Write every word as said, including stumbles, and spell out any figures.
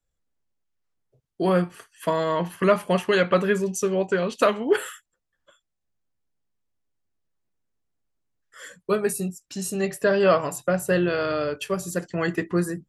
Ouais, enfin, là, franchement, il n'y a pas de raison de se vanter, hein, je t'avoue. Ouais, mais c'est une piscine extérieure, hein, c'est pas celle, euh, tu vois, c'est celles qui ont été posées.